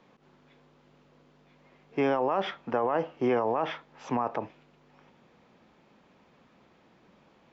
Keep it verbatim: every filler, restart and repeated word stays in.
Ералаш, давай ералаш с матом.